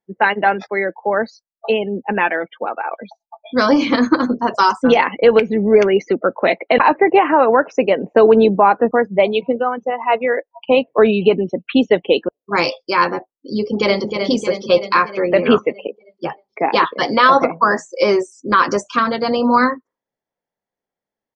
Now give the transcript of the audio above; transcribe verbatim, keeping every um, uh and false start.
and signed on for your course in a matter of twelve hours. Really? That's awesome. Yeah, it was really super quick. And I forget how it works again. So when you bought the course, then you can go into have your cake, or you get into piece of cake. Right. Yeah. That you can get into get piece into, of cake into, after you the piece of cake. Yeah. Gotcha. Yeah. But now okay. the course is not discounted anymore.